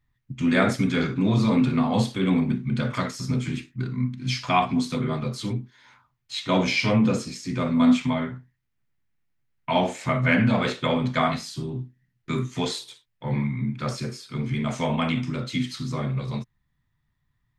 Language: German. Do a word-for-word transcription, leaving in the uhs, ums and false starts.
Du lernst mit der Hypnose und in der Ausbildung und mit, mit der Praxis natürlich, ähm, Sprachmuster gehören dazu. Ich glaube schon, dass ich sie dann manchmal auch verwende, aber ich glaube gar nicht so bewusst, um das jetzt irgendwie in der Form manipulativ zu sein oder sonst.